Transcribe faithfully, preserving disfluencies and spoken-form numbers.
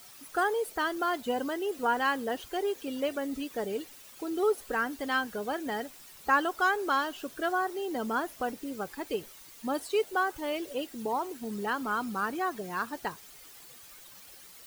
અફઘાનિસ્તાનમાં જર્મની દ્વારા લશ્કરી કિલ્લેબંધી કરેલ કુંદુઝ પ્રાંતના ગવર્નર તાલોકાનમાં શુક્રવારની નમાઝ પડતી વખતે મસ્જિદમાં થયેલ એક બોમ્બ હુમલામાં માર્યા ગયા હતા.